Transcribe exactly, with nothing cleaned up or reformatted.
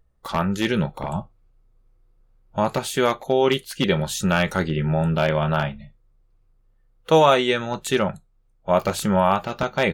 感じるのか？私は凍りつきでもしない限り問題はないね。とはいえもちろん、私も温かい